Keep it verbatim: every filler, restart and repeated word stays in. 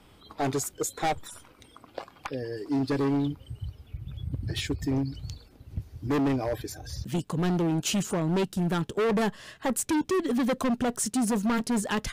and start uh, injuring, uh, shooting, maiming our officers. The Commander-in-Chief, while making that order, had stated that the complexities of matters at